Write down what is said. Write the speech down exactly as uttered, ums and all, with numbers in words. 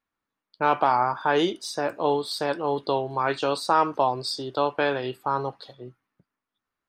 亞爸喺石澳石澳道買左三磅士多啤梨返屋企